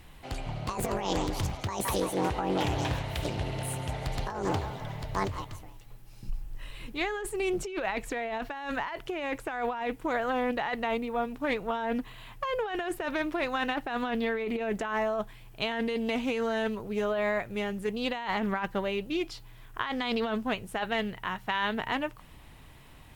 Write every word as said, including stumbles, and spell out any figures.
As arranged by seasonal or narrative feeds. Only on X-Ray. You're listening to X-Ray F M at K X R Y Portland at ninety-one point one and one oh seven point one F M on your radio dial, and in Nehalem, Wheeler, Manzanita, and Rockaway Beach at ninety-one point seven F M. And of course,